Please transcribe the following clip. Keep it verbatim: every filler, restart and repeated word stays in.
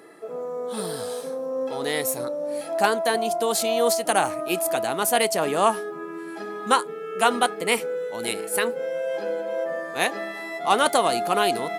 はあ、お姉さん簡単に人を信用してたらいつか騙されちゃうよ。ま、頑張ってねお姉さん。え、あなたは行かないのっ